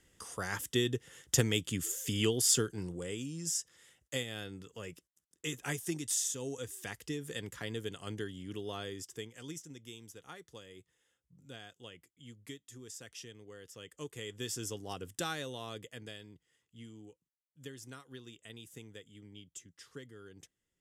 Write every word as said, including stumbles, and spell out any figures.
crafted to make you feel certain ways. And like, it, I think it's so effective and kind of an underutilized thing, at least in the games that I play, that like you get to a section where it's like, okay, this is a lot of dialogue. And then you, there's not really anything that you need to trigger in